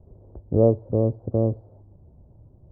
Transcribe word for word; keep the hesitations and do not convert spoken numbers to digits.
Раз, раз, раз.